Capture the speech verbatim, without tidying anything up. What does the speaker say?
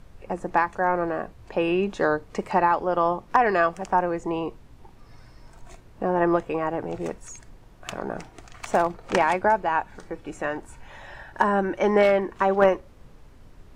as a background on a page, or to cut out little, I don't know, I thought it was neat. Now that I'm looking at it, maybe it's, I don't know. So yeah, I grabbed that for fifty cents. Um, and then I went